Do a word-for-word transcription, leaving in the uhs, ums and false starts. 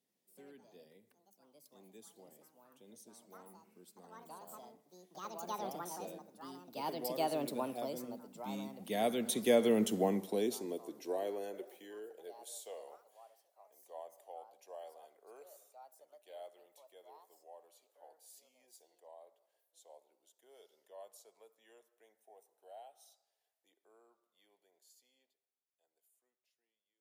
third day in this way. Genesis one, verse nine. God said, be gathered together into one place and let the dry land appear. Be gathered together into one place and let the dry land appear, and it was so. And God called the dry land earth, and the gathering together of the waters he called seas, and God saw that it was good. And God said, let the earth bring forth grass, the herb yielding seed,